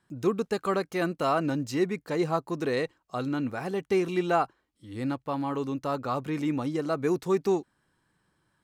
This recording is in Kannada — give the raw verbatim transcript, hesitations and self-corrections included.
ದುಡ್ಡ್ ತೆಕ್ಕೊಳಕ್ಕೆ ಅಂತ ನನ್ ಜೇಬಿಗ್ ಕೈ ಹಾಕುದ್ರೆ ಅಲ್ಲ್ ನನ್ ವ್ಯಾಲೆಟ್ಟೇ ಇರ್ಲಿಲ್ಲ. ಏನಪ್ಪಾ ಮಾಡೋದೂಂತ ಗಾಬ್ರಿಲಿ ಮೈಯೆಲ್ಲ ಬೆವ್ತ್ಹೋಯ್ತು.